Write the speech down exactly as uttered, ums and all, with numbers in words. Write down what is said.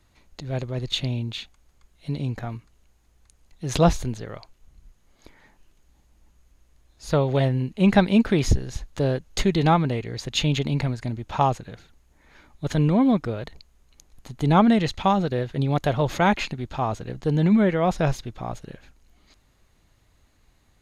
divided by the change in income is less than zero. So when income increases, the two denominators, the change in income is going to be positive. With a normal good, the denominator is positive and you want that whole fraction to be positive, then the numerator also has to be positive.